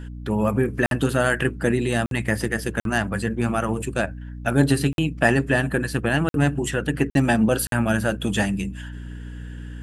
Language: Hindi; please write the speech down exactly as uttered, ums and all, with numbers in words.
तो अभी प्लान तो सारा ट्रिप कर ही लिया हमने, कैसे कैसे करना है, बजट भी हमारा हो चुका है। अगर जैसे कि पहले प्लान करने से पहले मैं मैं पूछ रहा था कितने मेंबर्स हैं हमारे साथ जो जाएंगे।